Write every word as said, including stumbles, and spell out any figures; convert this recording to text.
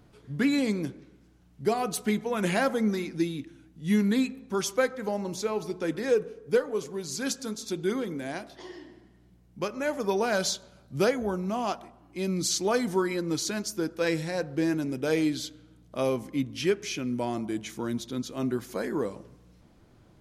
being God's people and having the, the unique perspective on themselves that they did, there was resistance to doing that. But nevertheless, they were not in slavery in the sense that they had been in the days of Egyptian bondage, for instance, under Pharaoh.